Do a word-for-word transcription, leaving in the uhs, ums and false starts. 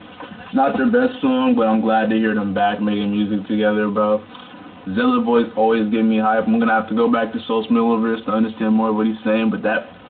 Not their best song, but I'm glad to hear them back making music together, bro. Zilla Boys always give me hype. I'm gonna have to go back to Soul Smilliverse to understand more of what he's saying, but that